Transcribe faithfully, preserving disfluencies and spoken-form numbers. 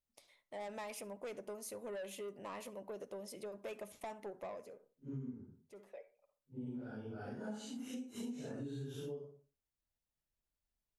呃，买什么贵的东西，或者是拿什么贵的东西，就背个帆布包就嗯，就可以了。明白明白。那听听听起来就是说，